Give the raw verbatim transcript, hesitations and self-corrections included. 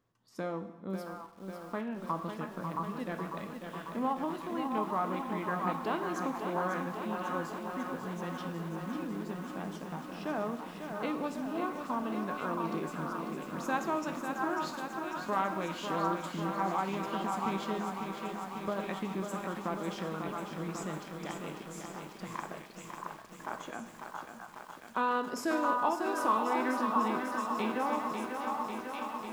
So it was, it was quite an accomplishment for him. He did everything. And while Holmes believed no Broadway creator had done this before, and the feat was frequently mentioned in the news and press about the show, it was more common in the early days of musical theater. So that's why I was like, it's the first Broadway show to have audience participation, but I think it was the first Broadway show in recent decades to have it. Gotcha. Um, so all those songwriters, including Adolph,